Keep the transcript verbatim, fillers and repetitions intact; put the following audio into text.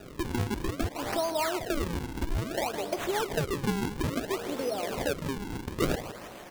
So long. It's your turn. This video.